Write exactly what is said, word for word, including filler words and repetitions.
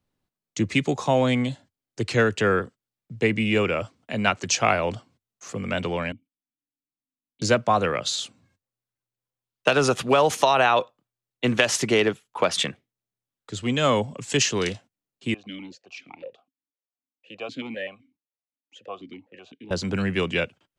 Do people calling the character Baby Yoda and not the child from The Mandalorian, does that bother us? That is a well thought out investigative question. Because we know officially he is known as the child. He does have a name, supposedly. He just, it hasn't been revealed yet.